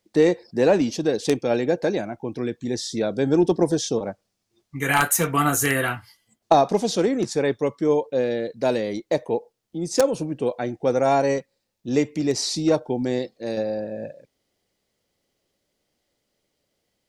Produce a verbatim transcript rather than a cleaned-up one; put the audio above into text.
della LICE, sempre la Lega Italiana contro l'Epilessia. Benvenuto professore. Grazie, buonasera. Ah, professore, io inizierei proprio eh, da lei. Ecco, iniziamo subito a inquadrare l'epilessia come... Eh,